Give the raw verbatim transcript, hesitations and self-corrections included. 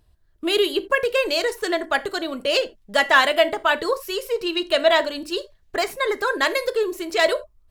మీరు ఇప్పటికే నేరస్థులను పట్టుకొని ఉంటే, గత అరగంట పాటు సీసీటీవీ కెమెరా గురించి ప్రశ్నలతో నన్నెందుకు హింసించారు?